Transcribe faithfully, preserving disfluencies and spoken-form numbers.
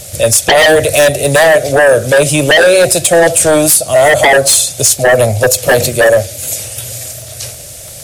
inspired and inerrant word. May he lay its eternal truths on our hearts this morning. Let's pray together.